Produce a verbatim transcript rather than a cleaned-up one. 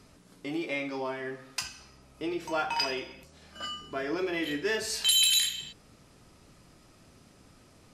any angle iron, any flat plate. By eliminating this,